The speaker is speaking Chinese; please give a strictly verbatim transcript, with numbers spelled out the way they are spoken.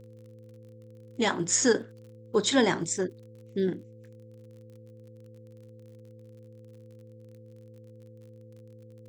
两次，我去了两次，嗯。